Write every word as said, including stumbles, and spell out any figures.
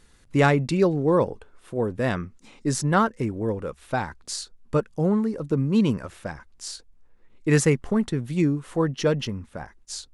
The ideal world, for them, is not a world of facts, but only of the meaning of facts. It is a point of view for judging facts.